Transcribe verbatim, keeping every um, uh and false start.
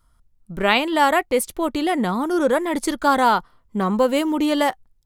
Brian Lara test போட்டில நானூறு run அடிச்சிருக்காரா, நம்பவே முடியல.